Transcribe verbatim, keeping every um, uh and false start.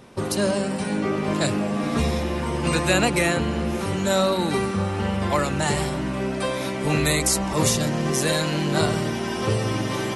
But then again, no, or a man who makes potions in a